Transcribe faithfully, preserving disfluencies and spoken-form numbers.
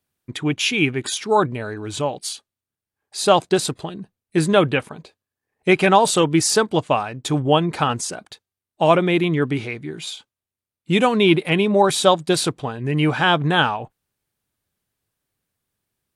to achieve extraordinary results. Self-discipline is no different. It can also be simplified to one concept: automating your behaviors. You don't need any more self-discipline than you have now